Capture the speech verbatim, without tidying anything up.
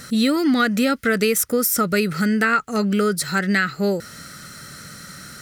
यो मध्य प्रदेशको सबैभन्दा अग्लो झरना हो।